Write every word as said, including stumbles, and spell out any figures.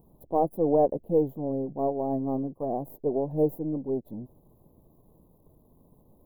Spots are wet occasionally while lying on the grass. It will hasten the bleaching.